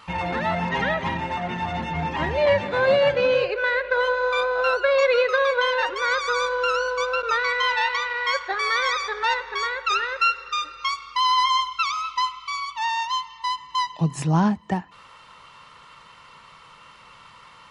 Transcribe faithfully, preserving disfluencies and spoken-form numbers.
Od zlata